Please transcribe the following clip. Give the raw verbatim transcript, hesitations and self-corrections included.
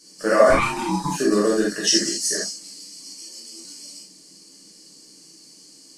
però è il furore del precipizio.